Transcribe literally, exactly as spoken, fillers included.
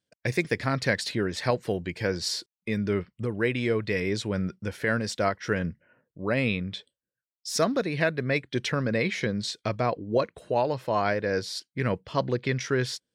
I think the context here is helpful because in the, the radio days when the fairness doctrine reigned, somebody had to make determinations about what qualified as, you know, public interest